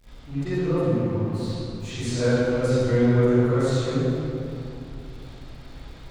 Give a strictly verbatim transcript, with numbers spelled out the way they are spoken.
"You did love me once," she said, as if very well her question.